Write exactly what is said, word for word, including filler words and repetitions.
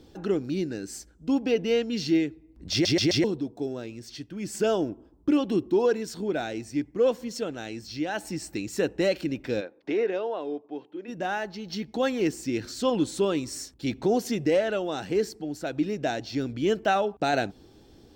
Agrominas do B D M G. De acordo com a instituição, produtores rurais e profissionais de assistência técnica terão a oportunidade de conhecer soluções que consideram a responsabilidade ambiental para